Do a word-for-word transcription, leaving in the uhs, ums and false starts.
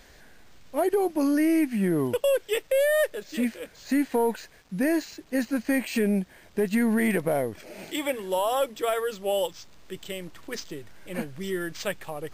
I don't believe you. Oh, yes. See, see, folks, this is the fiction that you read about. Even Log Driver's Waltz became twisted in a weird, psychotic